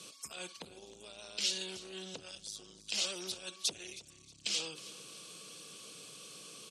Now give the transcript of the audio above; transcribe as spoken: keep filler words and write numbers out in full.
I go out every night, sometimes I take a